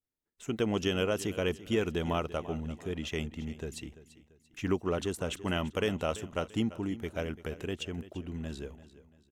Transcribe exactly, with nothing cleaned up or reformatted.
Suntem o generație care pierde arta comunicării și a intimității. Și lucrul acesta își pune amprenta asupra timpului pe care îl petrecem cu Dumnezeu.